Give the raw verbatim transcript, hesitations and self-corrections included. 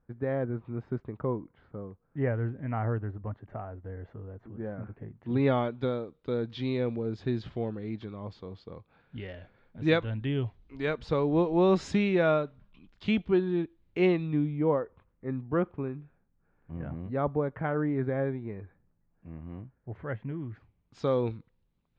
His dad is an assistant coach, so yeah. There's and I heard there's a bunch of ties there, so that's what's yeah. indicated. Leon, the the G M was his former agent also, so yeah, that's yep. a done deal. Yep. So we'll we'll see. Uh, keep it in New York, in Brooklyn. Mm-hmm. Y'all boy Kyrie is at it again. Mm-hmm. Well, fresh news. So